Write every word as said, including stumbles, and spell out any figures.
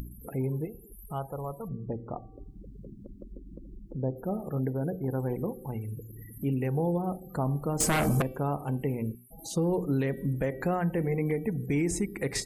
అయింది. ఆ తర్వాత బెకా బెకా రెండు వేల ఇరవైలో అయింది. ఈ లెనోవో కామ్కాసా బెకా అంటే ఏంటి? సో లె బెకా అంటే మీనింగ్ ఏంటి? Basic X